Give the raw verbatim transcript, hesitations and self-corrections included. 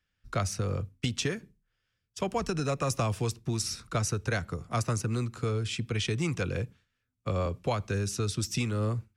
ca să pice, sau poate de data asta a fost pus ca să treacă. Asta însemnând că și președintele uh, poate să susțină